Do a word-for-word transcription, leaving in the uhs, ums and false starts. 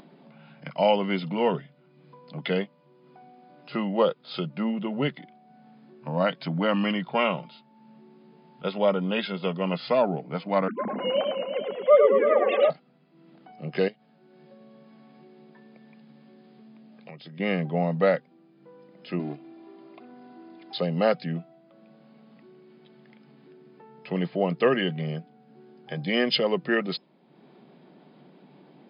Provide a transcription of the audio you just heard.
and all of his glory, okay? To what? Subdue the wicked, all right? To wear many crowns. That's why the nations are going to sorrow. That's why they're... Okay? Once again, going back to Saint Matthew twenty-four and thirty again. And then shall appear the